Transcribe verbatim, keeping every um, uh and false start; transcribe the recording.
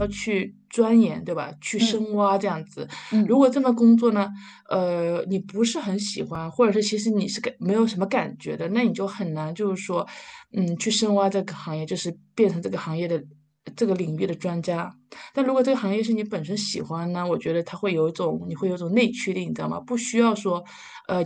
要去钻研，对吧？去嗯深挖这样子。如嗯果这份工作呢，呃，你不是很喜欢，或者是其实你是感没有什么感觉的，那你就很难就是说，嗯，去深挖这个行业，就是变成这个行业的这个领域的专家。但如果这个行业是你本身喜欢呢，我觉得它会有一种你会有一种内驱力，你知道吗？不需要说